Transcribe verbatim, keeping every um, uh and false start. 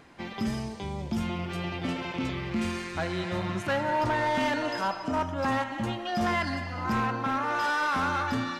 ไอ้หนุ่มเซลแมนขับรถแล่นวิ่งเล่นผ่านมา